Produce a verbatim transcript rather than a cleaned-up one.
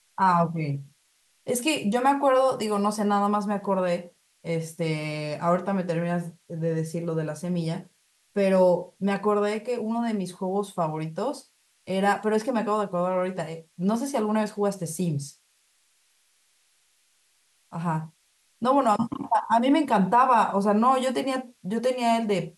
Ah, ok. Es que yo me acuerdo, digo, no sé, nada más me acordé, este, ahorita me terminas de decir lo de la semilla, pero me acordé que uno de mis juegos favoritos era, pero es que me acabo de acordar ahorita, eh, no sé si alguna vez jugaste Sims. Ajá. No, bueno, a, a mí me encantaba, o sea, no, yo tenía, yo tenía el de